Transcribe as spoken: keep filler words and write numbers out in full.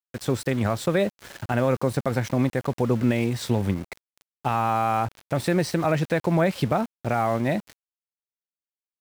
jsou stejný hlasově, anebo dokonce pak začnou mít jako podobný slovník. A tam si myslím ale, že to je jako moje chyba, reálně,